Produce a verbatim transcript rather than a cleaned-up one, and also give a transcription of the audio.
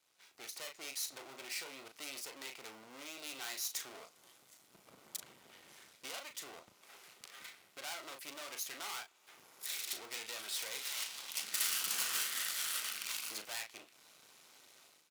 There's techniques that we're going to show you with these that make it a really nice tool. The other tool that I don't know if you noticed or not, we're going to demonstrate, is a vacuum.